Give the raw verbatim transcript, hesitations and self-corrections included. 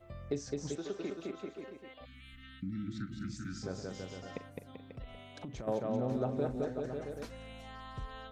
Es, es justo eso que, que, que, que los artistas escuchado, no, la fe, la fe, la fe.